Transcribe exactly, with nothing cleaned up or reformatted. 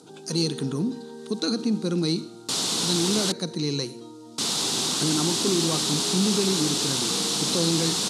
அறிய இருக்கின்றோம். புத்தகத்தின் பெருமை அதன் உள்ளடக்கத்தில் இல்லை, அது நமக்குள் உருவாக்கும் உந்துதலில் இருக்கிறது. புத்தகங்கள்